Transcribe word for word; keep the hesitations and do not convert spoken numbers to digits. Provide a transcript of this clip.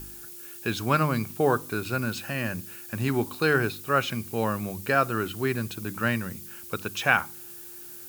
His winnowing fork is in his hand, and he will clear his threshing floor and will gather his wheat into the granary, but the chaff